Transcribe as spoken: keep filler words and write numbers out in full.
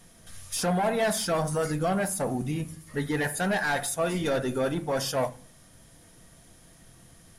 شماری از شاهزادگان سعودی به گرفتن عکسهای یادگاری با شاه